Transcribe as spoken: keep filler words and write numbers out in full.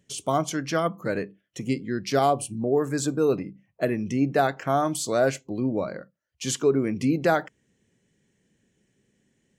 Sponsored job credit to get your jobs more visibility at Indeed.com slash Blue Wire. Just go to Indeed dot com.